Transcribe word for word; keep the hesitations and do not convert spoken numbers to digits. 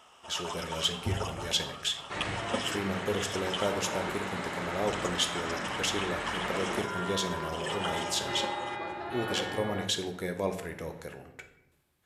luterilaisen kirkon jäseneksi. Schliemann perustelee päätöstään kirkon tekemällä auttamistyöllä ja sillä, että voi kirkon jäsenenä olla oma itsensä. Uutiset romaniksi lukee Walfrid Åkerlund.